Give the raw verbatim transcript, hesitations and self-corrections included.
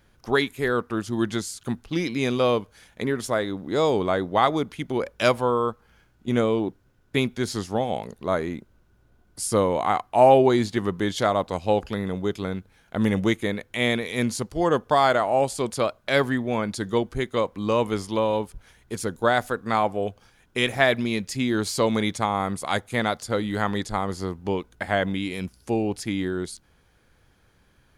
great characters who were just completely in love. And you're just like, yo, like, why would people ever, you know, think this is wrong? Like, so I always give a big shout out to Hulkling and Wiccan. I mean, and Wiccan. And in support of Pride, I also tell everyone to go pick up Love is Love. It's a graphic novel. It had me in tears so many times. I cannot tell you how many times this book had me in full tears.